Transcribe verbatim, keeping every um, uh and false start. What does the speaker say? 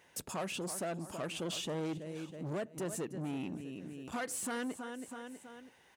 It's partial sun, partial shade. What does it mean? Part sun